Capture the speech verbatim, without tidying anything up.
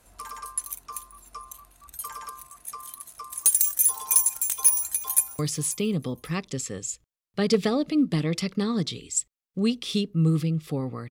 For sustainable practices. By developing better technologies, we keep moving forward.